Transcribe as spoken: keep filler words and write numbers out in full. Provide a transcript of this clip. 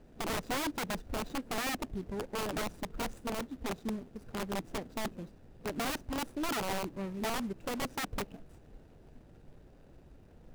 But alternative education for other people, or it will suppress the education that is causing such interest. It must pass the law or avoid the troublesome pickets.